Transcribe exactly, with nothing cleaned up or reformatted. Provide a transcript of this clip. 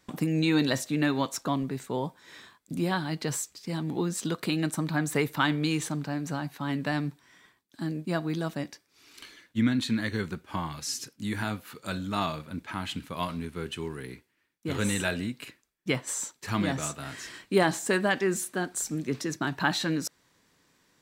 something new unless you know what's gone before. Yeah, I just, yeah, I'm always looking, and sometimes they find me, sometimes I find them. And yeah, we love it. You mentioned Echo of the Past. You have a love and passion for Art Nouveau jewellery. Yes. René Lalique. Yes. Tell me yes. about that. Yes, so that is, that's, it is my passion.